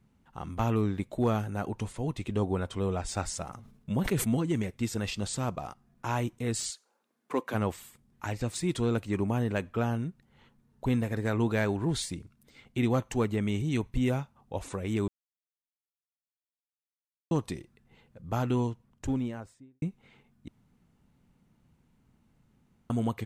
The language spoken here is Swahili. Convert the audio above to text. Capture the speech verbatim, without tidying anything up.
ambalo lilikuwa na utofauti kidogo na toleo la sasa. Mwaka elfu moja mia tisa na ishirini na saba, I S Prokhanov alitafsiri toleo la Kijerumani la Glan kwenda katika lugha ya Urusi ili watu wa jamii hiyo pia wafurahie. Sote bado tuni asili. Mwaka